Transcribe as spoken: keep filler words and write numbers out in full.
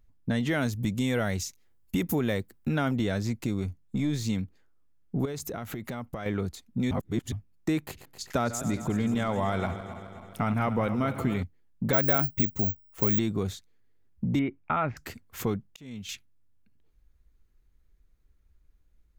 Nigerians begin rise. People like Nnamdi Azikiwe use him, West African pilot, new take start the colonial wahala. And Herbert Macaulay gather people for Lagos. They ask for change.